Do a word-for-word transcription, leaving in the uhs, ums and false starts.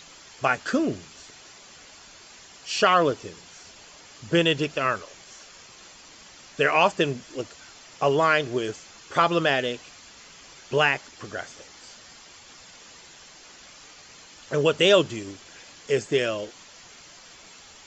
by coons, charlatans, Benedict Arnolds. They're often like, aligned with problematic black progressives. And what they'll do is they'll